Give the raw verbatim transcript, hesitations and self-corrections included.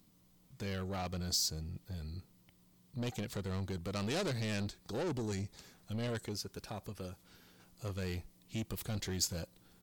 they're robbing us and, and making it for their own good. But on the other hand, globally, America's at the top of a of a heap of countries that